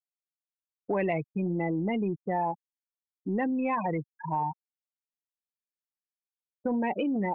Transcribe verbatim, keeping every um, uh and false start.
ولكن الملك لم يعرفها. ثم إن